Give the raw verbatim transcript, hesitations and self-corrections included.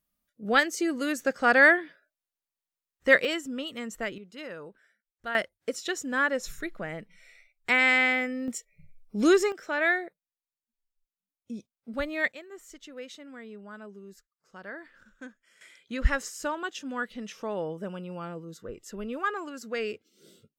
Once you lose the clutter, there is maintenance that you do, but it's just not as frequent. And losing clutter, when you're in the situation where you want to lose clutter, you have so much more control than when you want to lose weight. So when you want to lose weight,